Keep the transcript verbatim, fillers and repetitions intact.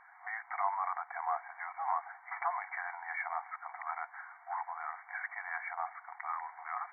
Büyük travmalara da temas ediyoruz ama İslam ülkelerinde yaşanan sıkıntıları vurguluyoruz. Türkiye'de yaşanan sıkıntıları vurguluyoruz.